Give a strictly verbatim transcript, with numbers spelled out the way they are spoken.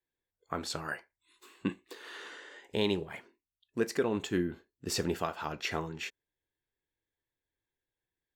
I'm sorry. Anyway, let's get on to the seventy-five hard challenge.